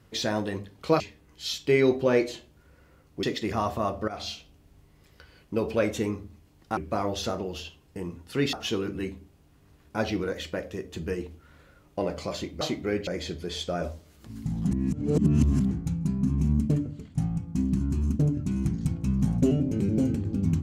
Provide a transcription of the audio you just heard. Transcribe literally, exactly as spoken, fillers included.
sounding classic steel plate with sixty half hard brass, no plating, and barrel saddles in three, absolutely as you would expect it to be on a classic, classic bridge base of this style.